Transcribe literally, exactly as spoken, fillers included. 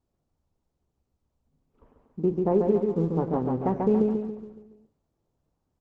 Bizkaiko hizkuntzatan ikasi